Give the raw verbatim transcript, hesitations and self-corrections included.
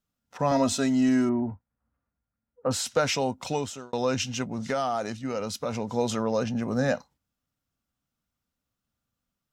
promising you a special, closer relationship with God if you had a special, closer relationship with him.